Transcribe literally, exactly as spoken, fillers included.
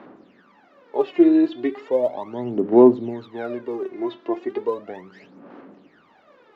Australia's Big Four are among the world's most valuable and most profitable banks.